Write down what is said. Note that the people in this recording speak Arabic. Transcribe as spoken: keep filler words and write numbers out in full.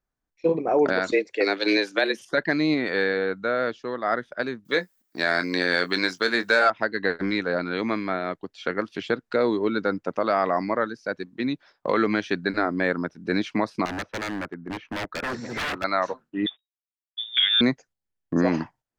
شغل مقاول يعني بسيط كده. انا بالنسبه لي السكني آه، ده شغل عارف الف ب يعني آه، بالنسبه لي ده حاجه جميله. يعني يوم ما كنت شغال في شركه ويقول لي ده انت طالع على عماره لسه هتبني، اقول له ماشي اديني عماير، ما تدينيش مصنع مثلا، ما تدينيش موقع اللي انا اروح فيه. صح. امم